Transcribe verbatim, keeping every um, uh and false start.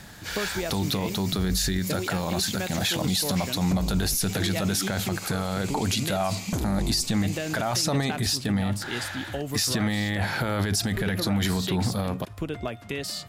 touto, touto věci, tak ona si taky našla místo na tom, na té desce, takže ta deska je fakt jako odžitá i s těmi krásami, i s těmi, i s těmi věcmi, které k tomu životu patří.